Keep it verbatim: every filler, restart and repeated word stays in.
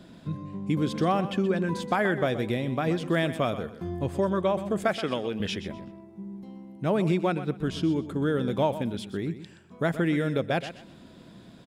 He was drawn to and inspired by the game by his grandfather, a former golf professional in Michigan. Knowing he wanted to pursue a career in the golf industry, Rafferty earned a bachelor's